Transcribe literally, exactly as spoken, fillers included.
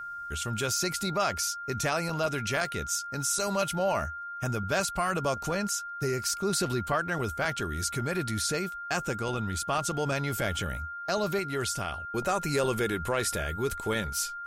from just sixty bucks, Italian leather jackets, and so much more. And the best part about Quince, they exclusively partner with factories committed to safe, ethical, and responsible manufacturing. Elevate your style without the elevated price tag with Quince.